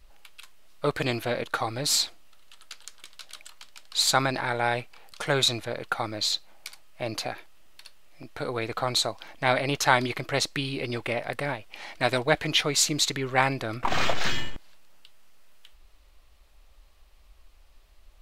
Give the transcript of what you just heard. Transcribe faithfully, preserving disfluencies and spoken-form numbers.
open inverted commas, summon ally, close inverted commas, enter, and put away the console. Now anytime you can press B and you'll get a guy. Now the weapon choice seems to be random.